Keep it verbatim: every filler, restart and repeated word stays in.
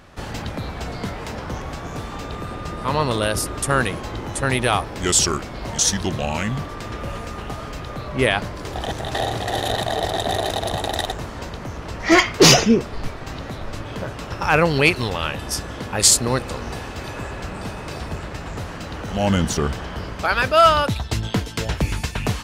I'm on the list. Turny. Turn it up. Yes, sir. You see the line? Yeah. I don't wait in lines. I snort them. Come on in, sir. Buy my book!